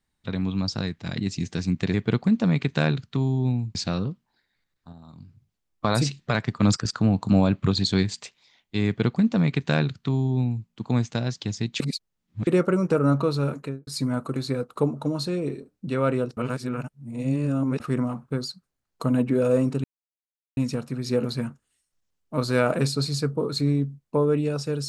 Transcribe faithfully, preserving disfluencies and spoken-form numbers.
Hablaremos más a detalle si estás interesado. Pero cuéntame, ¿qué tal tú empezado? Ah, para, Sí, sí, para que conozcas cómo, cómo va el proceso este. Eh, pero cuéntame, ¿qué tal tú, tú cómo estás? ¿Qué has hecho? quería preguntar una cosa que sí me da curiosidad. ¿Cómo, cómo se llevaría el trabajo de la moneda, me firma, pues, con ayuda de inteligencia artificial? O sea, o sea, esto sí se po- sí podría hacer